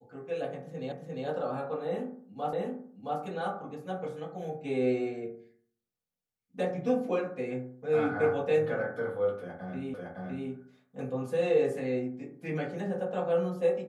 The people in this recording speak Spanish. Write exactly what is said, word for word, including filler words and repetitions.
o creo que la gente se niega, se niega a trabajar con él, más, él, más que nada porque es una persona como que de actitud fuerte, ajá, prepotente. Carácter fuerte, ajá. Sí, ajá. Sí. Entonces, eh, te, te imaginas estar trabajando en un set y